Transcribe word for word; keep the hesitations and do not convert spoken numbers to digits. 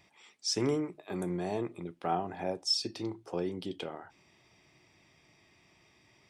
Singing and a man in a brown hat sitting playing guitar.